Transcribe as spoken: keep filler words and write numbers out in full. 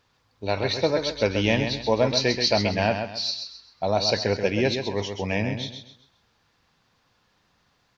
La resta d'expedients poden ser examinats a les secretaries corresponents.